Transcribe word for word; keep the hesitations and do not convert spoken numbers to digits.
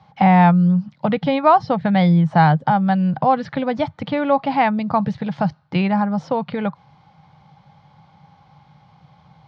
Um, och det kan ju vara så för mig så här, att ah, men, åh, det skulle vara jättekul att åka hem, min kompis fyller fyrtio, det hade varit så kul att